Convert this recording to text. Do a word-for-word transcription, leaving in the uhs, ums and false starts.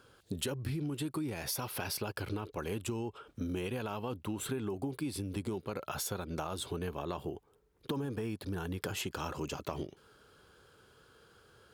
जब भी मुझे कोई ऐसा फैसला करना पड़े जो मेरे अलावा दूसरे लोगों की जिंदगियों पर असरअंदाज होने वाला हो, तो मैं बेइत्मीनानी का शिकार हो जाता हूँ।